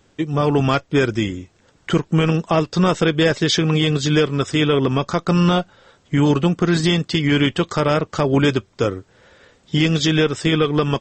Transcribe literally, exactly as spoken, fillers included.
maglumat berdi. Türkmenin altın asry bäsleşiginiň ýeňjilerini syýlamak hakyna ýurdun prezidenti ýörüýti karar kabul edipdir. Ýeňjileri syýlamak